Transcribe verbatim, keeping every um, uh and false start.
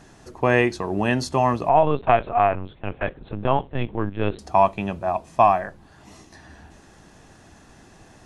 Earthquakes or windstorms, all those types of items can affect it. So don't think we're just talking about fire.